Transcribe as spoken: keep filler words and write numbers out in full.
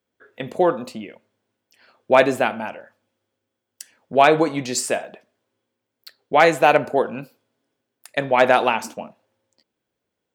important to you. Why does that matter? Why what you just said? Why is that important? And why that last one?